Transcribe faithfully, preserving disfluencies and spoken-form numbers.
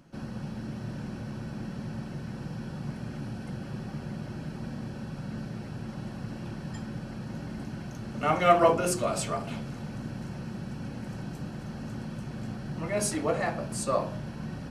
Now I'm going to rub this glass around. We're going to see what happens. So